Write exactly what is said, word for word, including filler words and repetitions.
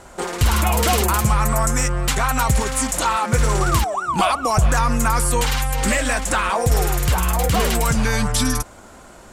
I'm on it, Ghana put it down. My bottom naso, me let out. Me one inch.